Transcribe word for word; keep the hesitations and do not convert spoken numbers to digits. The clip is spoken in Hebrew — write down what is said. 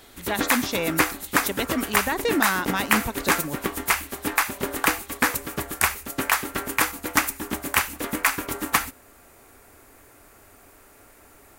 הרגשתם שהם, שבעצם ידעתם מה, מה האימפקט שאתם רוצים.